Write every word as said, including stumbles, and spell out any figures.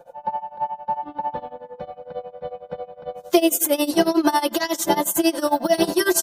They say, oh my gosh, I see the way you